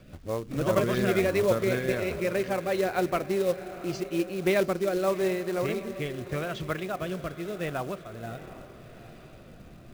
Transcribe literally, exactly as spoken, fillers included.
¿No, ¿No te parece significativo que, que, que Rijkaard vaya al partido y, y, y vea el partido al lado de, de Laurenti? Sí, que el C E O de la Superliga vaya a un partido de la UEFA, de la...